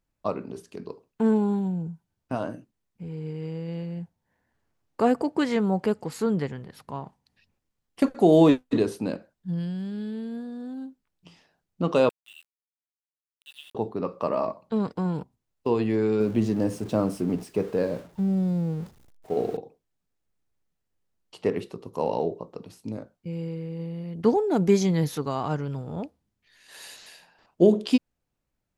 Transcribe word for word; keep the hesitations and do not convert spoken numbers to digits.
あるんですけど。うん。はい。へえ。外国人も結構住んでるんですか？結構多いですね。うーん。なんかやっぱ国だから、うんうん。そういうビジネスチャンス見つけて、うん。こう、来てる人とかは多かったですね。えー、どんなビジネスがあるの？大きい